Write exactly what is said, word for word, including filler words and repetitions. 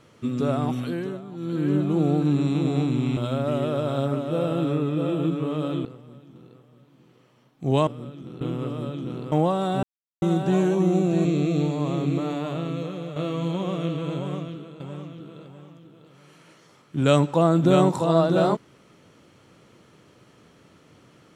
تحل هذا البلد ووالد وما ولد لقد خلق